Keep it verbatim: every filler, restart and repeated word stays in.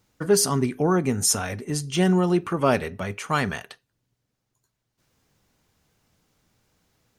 Service on the Oregon side is generally provided by TriMet.